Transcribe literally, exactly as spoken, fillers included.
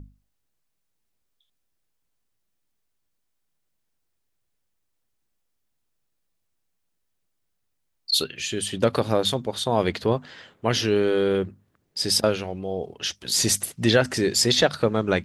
Ça, Je suis d'accord à cent pour cent avec toi. Moi, je, c'est ça, genre, mon, je- c'est déjà que c'est c'est cher quand même, la